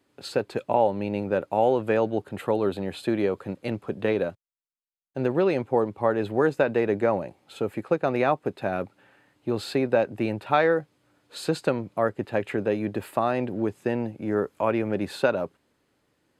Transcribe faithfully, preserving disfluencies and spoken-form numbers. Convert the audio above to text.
set to all, meaning that all available controllers in your studio can input data. And the really important part is, where's that data going? So if you click on the Output tab, you'll see that the entire system architecture that you defined within your Audio MIDI setup